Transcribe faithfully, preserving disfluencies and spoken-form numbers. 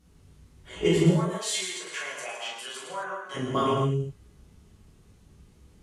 It's more than a series of transactions. It's more than money.